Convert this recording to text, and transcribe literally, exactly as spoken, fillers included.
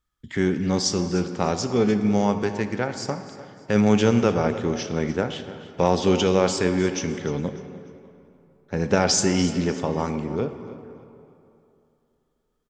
Çünkü nasıldır tarzı böyle bir muhabbete girersen hem hocanın da belki hoşuna gider. Bazı hocalar seviyor çünkü onu. Hani dersle ilgili falan gibi.